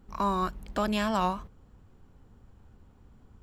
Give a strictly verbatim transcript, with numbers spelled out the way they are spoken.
อ๋อตัวเนี้ยเหรอ